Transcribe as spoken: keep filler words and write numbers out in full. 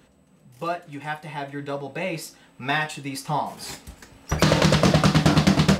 but you have to have your double bass match these toms.